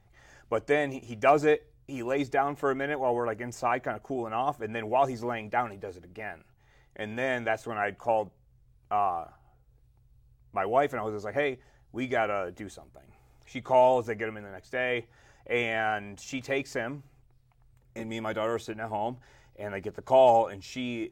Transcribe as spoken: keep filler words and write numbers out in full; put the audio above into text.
But then he, he does it. He lays down for a minute while we're like inside kind of cooling off. And then while he's laying down, he does it again. And then that's when I called uh, my wife, and I was just like, hey, we got to do something. She calls. They get him in the next day. And she takes him. And me and my daughter are sitting at home. And I get the call, and she